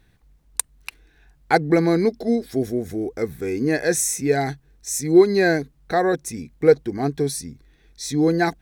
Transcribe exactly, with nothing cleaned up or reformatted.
Agblemenuku vovovo eve nye esia siwo nye karɔti kple tomatosi siwo nya